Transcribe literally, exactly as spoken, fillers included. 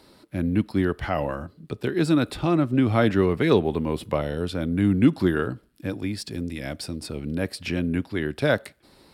and nuclear power, but there isn't a ton of new hydro available to most buyers, and new nuclear, at least in the absence of next-gen nuclear tech,